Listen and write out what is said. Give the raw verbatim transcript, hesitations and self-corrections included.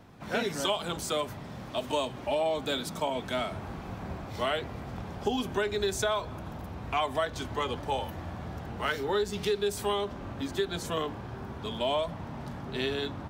He exalts himself above all that is called God. Right? Who's bringing this out? Our righteous brother Paul. Right? Where is he getting this from? He's getting this from the law and